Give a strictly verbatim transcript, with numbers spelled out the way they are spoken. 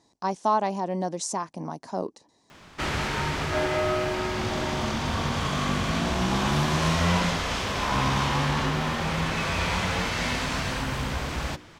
I thought I had another sack in my coat.